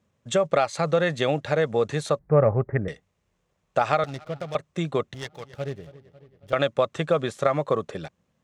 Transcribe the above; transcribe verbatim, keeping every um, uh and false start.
ରାଜପ୍ରାସାଦରେ ଯେଉଁଠାରେ ବୋଧିସତ୍ତ୍ୱ ରହୁଥିଲେ, ତାହାର ନିକଟବର୍ତ୍ତୀ ଗୋଟିଏ କୋଠରୀରେ ଜଣେ ପଥିକ ବିଶ୍ରାମ କରୁଥିଲା ।